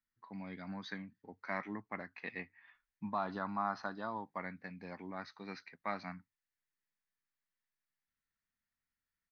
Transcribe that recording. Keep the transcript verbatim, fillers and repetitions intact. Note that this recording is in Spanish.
como digamos, enfocarlo para que vaya más allá o para entender las cosas que pasan.